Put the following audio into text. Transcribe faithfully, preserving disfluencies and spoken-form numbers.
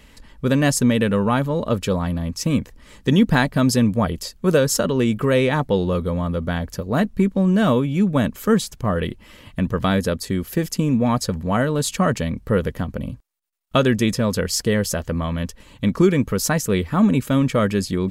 with an estimated arrival of July nineteenth. The new pack comes in white, with a subtly gray Apple logo on the back to let people know you went first party, and provides up to fifteen watts of wireless charging per the company. Other details are scarce at the moment, including precisely how many phone charges you'll